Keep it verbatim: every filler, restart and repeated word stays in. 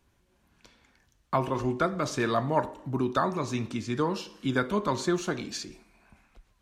El resultat va ser la mort brutal dels inquisidors i de tot el seu seguici.